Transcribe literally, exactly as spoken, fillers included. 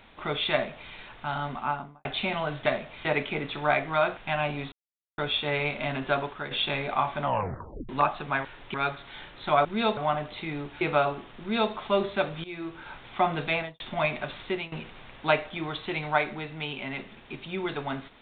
crochet. Um, um, my channel is de dedicated to rag rug, and I use crochet and a double crochet off and on lots of my rugs. So I really wanted to give a real close-up view from the vantage point of sitting like you were sitting right with me, and if, if you were the one